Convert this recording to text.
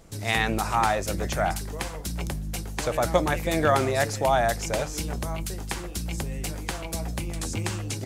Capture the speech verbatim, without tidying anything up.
and the highs of the track. So if I put my finger on the X Y axis,